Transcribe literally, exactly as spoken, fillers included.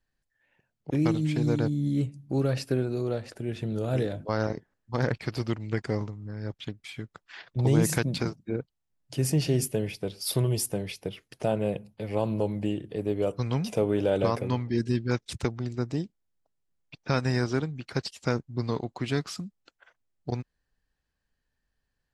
O tarz bir şeyler yap. Iy, uğraştırır da uğraştırır şimdi var ya. Baya baya kötü durumda kaldım ya. Yapacak bir şey yok. Ne Kolaya is- kaçacağız diye. Kesin şey istemiştir. Sunum istemiştir. Bir tane random bir edebiyat Sunum kitabıyla alakalı. random bir edebiyat kitabıyla değil. Bir tane yazarın birkaç kitabını okuyacaksın.